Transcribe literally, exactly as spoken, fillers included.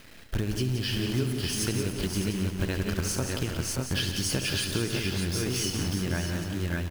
Проведение жеребьевки с целью определения порядка рассадки на шестьдесят шестой очередной сессии Генерального